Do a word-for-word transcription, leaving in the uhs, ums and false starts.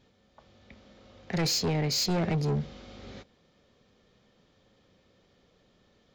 Россия, Россия один.